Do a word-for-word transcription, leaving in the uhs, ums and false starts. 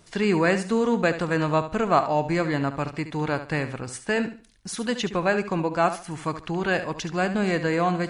tri u Es-duru, Beethovenova prva objavljena partitura te vrste. Sudeći po velikom bogatstvu fakture, očigledno je da je on već